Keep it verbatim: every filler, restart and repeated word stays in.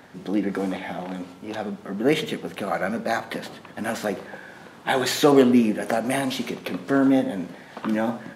You believe you're going to hell and you have a, a relationship with God. I'm a Baptist. And I was like, I was so relieved. I thought, man, she could confirm it and, you know.